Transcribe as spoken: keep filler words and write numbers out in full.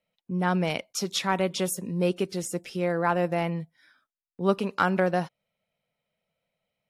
numb it, to try to just make it disappear rather than looking under the